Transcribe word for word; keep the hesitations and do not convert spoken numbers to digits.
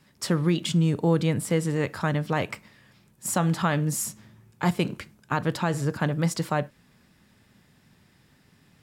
to reach new audiences? Is it kind of like sometimes I think advertisers are kind of mystified?